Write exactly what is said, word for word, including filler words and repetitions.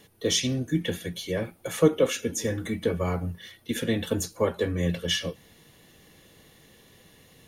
Der Schienengüterverkehr erfolgt auf speziellen Güterwagen, die für den Transport der Mähdrescher